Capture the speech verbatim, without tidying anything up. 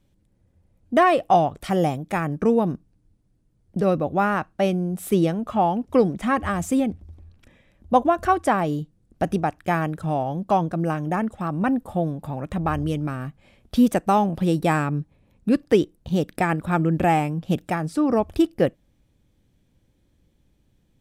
ได้ออกแถลงการร่วมโดยบอกว่าเป็นเสียงของกลุ่มชาติอาเซียนบอกว่าเข้าใจปฏิบัติการของกองกำลังด้านความมั่นคงของรัฐบาลเมียนมาที่จะต้องพยายามยุติเหตุการณ์ความรุนแรงเหตุการณ์สู้รบที่เกิด